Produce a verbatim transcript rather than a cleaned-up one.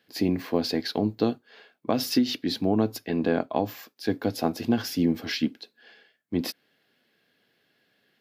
zehn vor sechs unter, was sich bis Monatsende auf ca. zwanzig nach sieben verschiebt. Mit